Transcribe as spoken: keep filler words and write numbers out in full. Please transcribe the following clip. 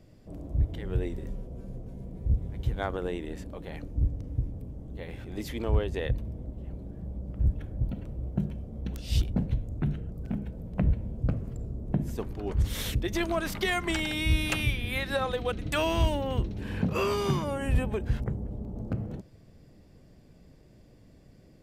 I can't believe it. I cannot believe this. Okay. Okay, at least we know where it's at. Shit. So bored. They just want to scare me. It's all they want to do. Oh,